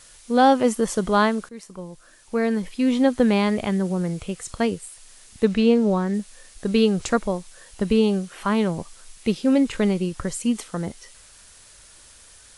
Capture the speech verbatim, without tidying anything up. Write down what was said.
Love is the sublime crucible wherein the fusion of the man and the woman takes place. The being one, the being triple, the being final, the human trinity proceeds from it.